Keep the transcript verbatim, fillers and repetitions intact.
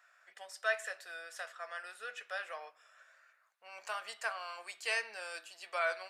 Tu penses pas que ça te ça fera mal aux autres, je sais pas, genre on t'invite à un week-end, tu dis bah non,